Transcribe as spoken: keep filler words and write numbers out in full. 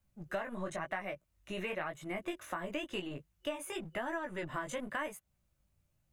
गर्म हो जाता है कि वे राजनीतिक फायदे के लिए कैसे डर और विभाजन का